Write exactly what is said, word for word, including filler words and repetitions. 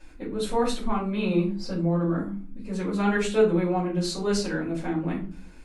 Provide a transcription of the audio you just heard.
"It was forced upon me," said Mortimer, "because it was understood that we wanted a solicitor in the family.